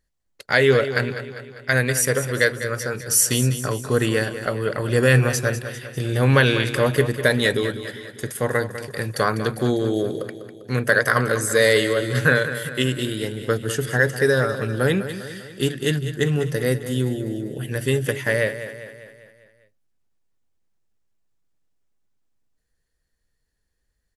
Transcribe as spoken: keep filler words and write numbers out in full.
ايوه، انا انا نفسي اروح بجد مثلا الصين او كوريا او او اليابان مثلا، اللي هم الكواكب التانية دول. تتفرج انتوا عندكم منتجات عاملة ازاي، ولا ايه ايه يعني. ب- بشوف حاجات كده اونلاين، ايه ال- ايه ال- إيه المنتجات دي، واحنا فين في الحياة.